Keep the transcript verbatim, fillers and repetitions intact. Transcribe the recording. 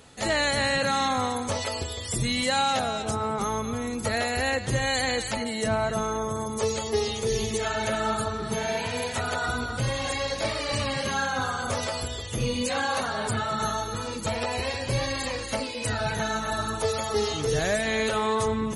Jai Ram Siya Ram, Jai Jai Siya Ram, Siya Ram Jai Ram, Jai Jai Ram, Siya Ram Jai Jai Siya Ram, Jai Ram.